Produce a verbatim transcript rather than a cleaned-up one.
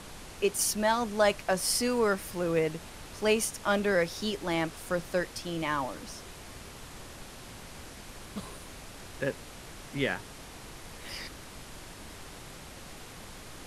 It smelled like a sewer fluid placed under a heat lamp for thirteen hours. That, yeah.